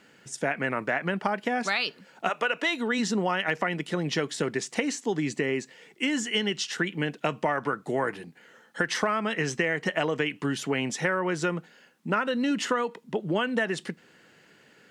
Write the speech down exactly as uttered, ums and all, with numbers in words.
It's Fat Man on Batman podcast. Right. Uh, but a big reason why I find The Killing Joke so distasteful these days is in its treatment of Barbara Gordon. Her trauma is there to elevate Bruce Wayne's heroism. Not a new trope, but one that is... Pre-